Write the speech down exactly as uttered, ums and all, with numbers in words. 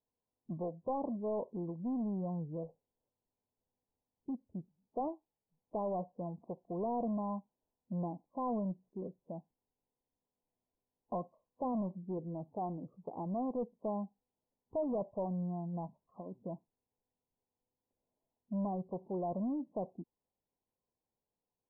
bo bardzo lubili ją jeść. I pizza stała się popularna na całym świecie. Od Stanów Zjednoczonych w Ameryce po Japonię na wschodzie. Najpopularniejsza pizza